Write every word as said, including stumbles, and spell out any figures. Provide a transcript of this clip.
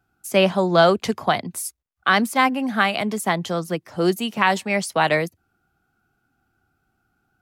say hello to Quince. I'm snagging high-end essentials like cozy cashmere sweaters,